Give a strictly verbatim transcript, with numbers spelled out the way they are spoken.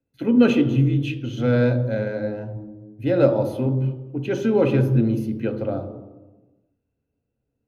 Trudno się dziwić, że e, wiele osób ucieszyło się z dymisji Piotra